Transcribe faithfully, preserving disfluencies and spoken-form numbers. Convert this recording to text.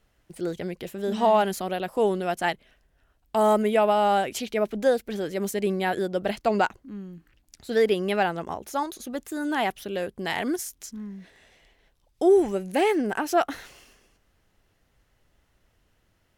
inte lika mycket. För vi mm. har en sån relation nu att så här, ja men jag var, shit, jag var på dejt precis, jag måste ringa Ida och berätta om det. Mm. Så vi ringer varandra om allt sånt. Så Bettina är absolut närmst. Mm. Oh, vän, alltså...